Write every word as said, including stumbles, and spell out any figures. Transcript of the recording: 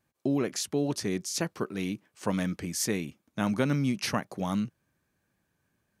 all exported separately from M P C. Now I'm going to mute track one.